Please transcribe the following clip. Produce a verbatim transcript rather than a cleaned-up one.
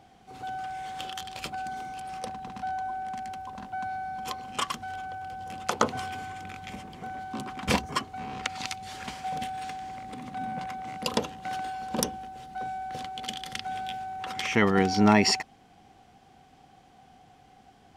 Shower is nice.